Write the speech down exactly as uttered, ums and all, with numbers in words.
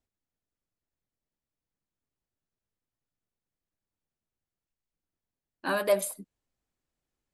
Ah, deve ser.